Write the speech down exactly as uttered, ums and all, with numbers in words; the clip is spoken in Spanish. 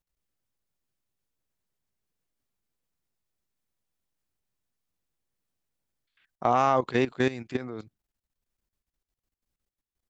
Ah, ok, ok, entiendo.